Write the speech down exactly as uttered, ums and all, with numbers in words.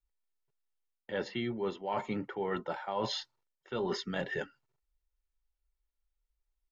As he was walking toward the house, Phyllis met him.